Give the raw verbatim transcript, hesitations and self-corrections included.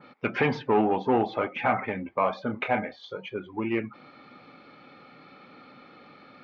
The principle was also championed by some chemists such as William